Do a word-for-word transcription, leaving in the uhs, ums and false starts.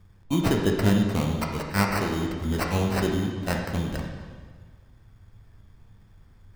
Each of the ten kings was absolute in his own city and kingdom.